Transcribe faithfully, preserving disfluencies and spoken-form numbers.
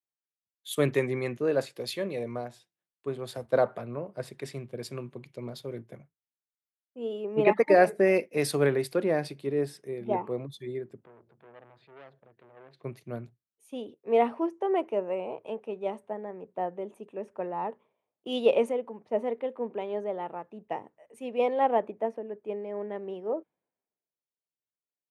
su entendimiento de la situación y además, pues, los atrapa, ¿no? Hace que se interesen un poquito más sobre el tema. Sí, ¿En qué mira, te jus quedaste, eh, sobre la historia? Si quieres, eh, le ya. podemos seguir, te puedo te puedo dar más ideas para que la vayas continuando. Sí, mira, justo me quedé en que ya están a mitad del ciclo escolar y es el cum se acerca el cumpleaños de la ratita. Si bien la ratita solo tiene un amigo